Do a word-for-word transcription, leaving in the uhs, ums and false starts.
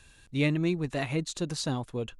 The enemy, with their heads to the southward,